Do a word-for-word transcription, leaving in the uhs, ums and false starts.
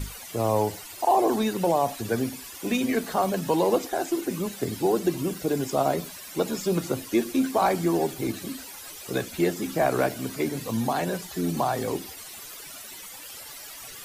So all are reasonable options. I mean, leave your comment below. Let's kind of see what the group thinks. What would the group put in this eye? Let's assume it's a fifty-five-year-old patient with a P S C cataract, and the patient's a minus two myope.